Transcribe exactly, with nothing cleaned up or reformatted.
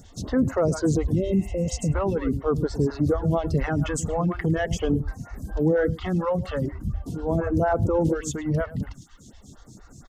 Two trusses, again, for stability purposes. You don't want to have just one connection where it can rotate. You want it lapped over so you have to